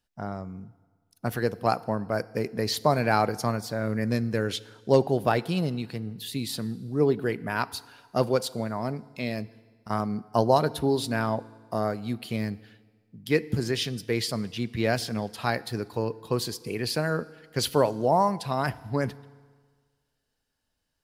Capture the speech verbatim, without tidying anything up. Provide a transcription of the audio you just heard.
um, I forget the platform, but they, they spun it out. It's on its own. And then there's Local Viking, and you can see some really great maps of what's going on. And um, a lot of tools now, uh, you can get positions based on the G P S, and it'll tie it to the clo- closest data center. Because for a long time, when